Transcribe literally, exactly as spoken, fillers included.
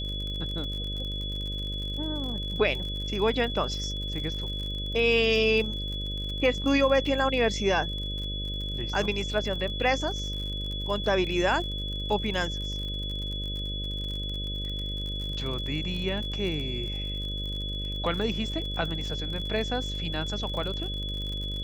Bueno, sigo yo entonces. Sigues tú. Eh, ¿Qué estudió Betty en la universidad? Listo. ¿Administración de empresas, contabilidad o finanzas? Yo diría que... ¿Cuál me dijiste? ¿Administración de empresas, finanzas o cuál otra?